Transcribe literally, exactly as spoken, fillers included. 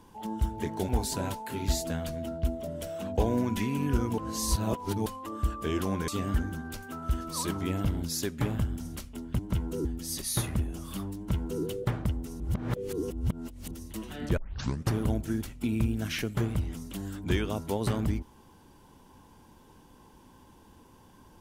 Les commensats cristins, on dit le mot sabno et l'on est bien. C'est bien, c'est bien, c'est sûr. Interrompu, inachevé, des rapports ambigus.